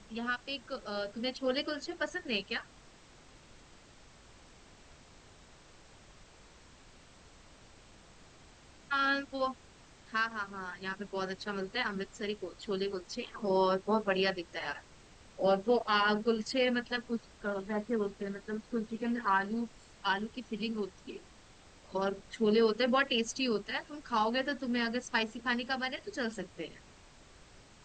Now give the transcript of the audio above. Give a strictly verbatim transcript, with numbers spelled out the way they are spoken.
यहाँ पे एक अ, तुम्हें छोले कुलचे पसंद है क्या? हाँ वो हाँ हाँ हाँ, यहाँ पे बहुत अच्छा मिलता है अमृतसरी को छोले कुलचे, और बहुत बढ़िया दिखता है यार। और वो आ, कुलचे मतलब कुछ अ, वैसे होते हैं, मतलब उस कुलचे के अंदर आलू आलू की फिलिंग होती है, और छोले होते हैं, बहुत टेस्टी होता है। तुम खाओगे तो तुम्हें अगर स्पाइसी खाने का मन है तो चल सकते हैं।